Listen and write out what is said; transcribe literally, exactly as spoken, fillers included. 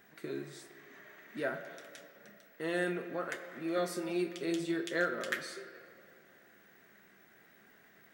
because yeah. And what you also need is your arrows.